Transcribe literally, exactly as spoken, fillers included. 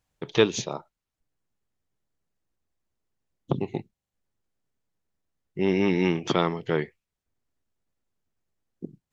بتلسع. امم فاهمك، ايوه.